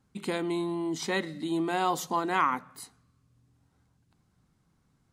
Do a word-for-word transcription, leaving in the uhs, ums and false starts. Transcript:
من شر ما صنعت